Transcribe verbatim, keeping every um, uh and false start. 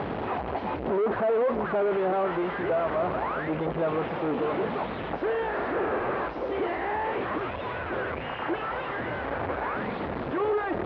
Luke, I hope sabi niya ako din sila ba? Hindi din sila ba sa tuto.